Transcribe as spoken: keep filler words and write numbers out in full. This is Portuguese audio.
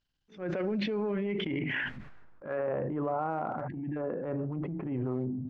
Mas algum dia eu vou vir aqui. É, e lá a comida é muito incrível.